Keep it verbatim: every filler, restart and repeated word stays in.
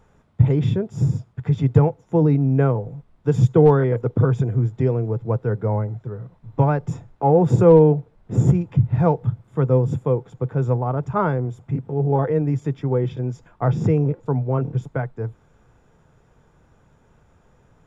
patience, because you don't fully know the story of the person who's dealing with what they're going through. But also seek help for those folks, because a lot of times people who are in these situations are seeing it from one perspective.